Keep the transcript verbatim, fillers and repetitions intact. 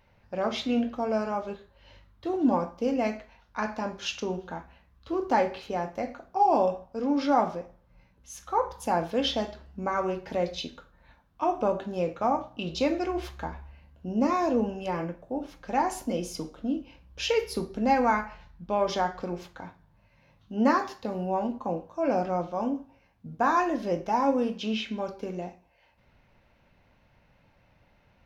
roślin kolorowych. Tu motylek, a tam pszczółka. Tutaj kwiatek, o, różowy. Z kopca wyszedł mały krecik. Obok niego idzie mrówka. Na rumianku w krasnej sukni przycupnęła boża krówka. Nad tą łąką kolorową bal wydały dziś motyle.